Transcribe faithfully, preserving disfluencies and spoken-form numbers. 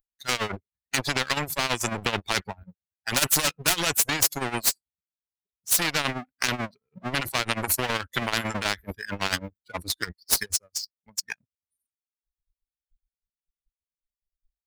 code into their own files in the build pipeline. And that's what, that lets these tools see them and minify them before combining them back into inline JavaScript C S S once again.